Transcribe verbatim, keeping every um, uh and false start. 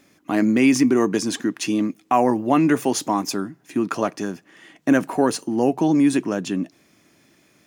my amazing Bedore Business Group team, our wonderful sponsor, Fueled Collective, and of course, local music legend